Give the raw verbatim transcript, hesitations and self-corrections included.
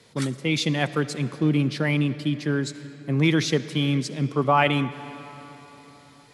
implementation efforts, including training teachers and leadership teams and providing